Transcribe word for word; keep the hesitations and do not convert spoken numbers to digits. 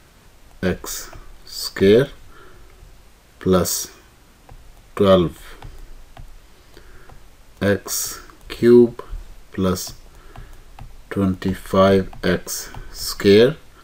x square plus twelve x cube plus twenty-five x square